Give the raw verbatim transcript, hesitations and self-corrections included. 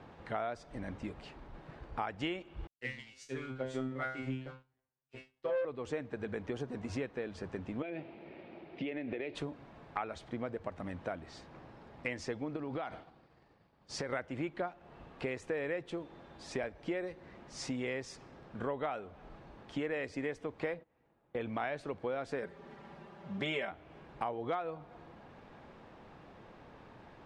ubicadas en Antioquia. Allí el Ministerio de Educación ratifica que todos los docentes del veintidós setenta y siete, del setenta y nueve, tienen derecho a las primas departamentales. En segundo lugar, se ratifica que este derecho se adquiere si es rogado. Quiere decir esto que el maestro puede hacer vía abogado